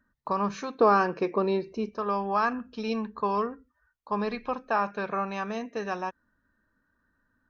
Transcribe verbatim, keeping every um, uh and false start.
Conosciuto anche con il titolo One Clean Call, come riportato erroneamente dalla